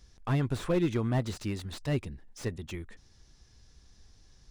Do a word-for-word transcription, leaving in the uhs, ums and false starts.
"I am persuaded your Majesty is mistaken," said the Duke.